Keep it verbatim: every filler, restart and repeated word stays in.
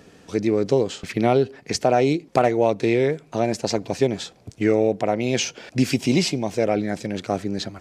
Objetivo de todos. Al final, estar ahí para que cuando te llegue hagan estas actuaciones. Yo, para mí es dificilísimo hacer alineaciones cada fin de semana.